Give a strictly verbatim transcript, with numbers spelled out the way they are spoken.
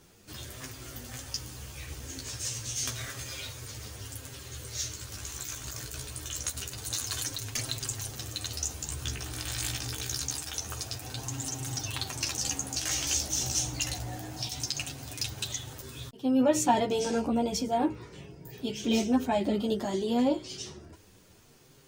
Viewers, सारे बैंगनों को मैंने इसी तरह एक प्लेट में फ्राई करके निकाल लिया है।